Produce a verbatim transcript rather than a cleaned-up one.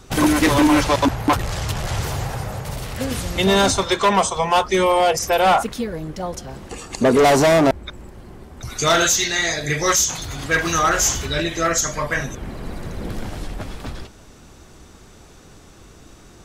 Είναι ένα στο δικό μας το δωμάτιο αριστερά. Μπαγκλαζάνα. Και ο άλλος είναι ακριβώς που είναι ο άλλος και καλύπτει ο άλλος από απέναντι.